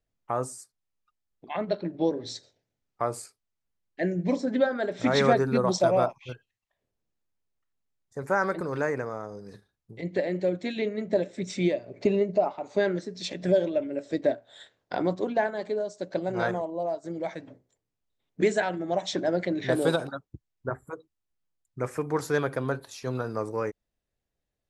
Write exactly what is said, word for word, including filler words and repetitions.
حصل. وعندك البورصه. حصل. ان البورصه دي بقى ما لفتش ايوه فيها دي اللي كتير رحتها بقى، بصراحه. عشان فيها اماكن انت قليله ما. انت انت قلت لي ان انت لفيت فيها، قلت لي ان انت حرفيا ما سبتش حته فيها غير لما لفيتها. ما تقول لي عنها كده يا اسطى، اتكلمنا عنها، أيوة. والله العظيم الواحد بيزعل ما ما راحش الاماكن الحلوه لفيت دي. لفيت لفيت بورصه دي ما كملتش يوم لان صغير.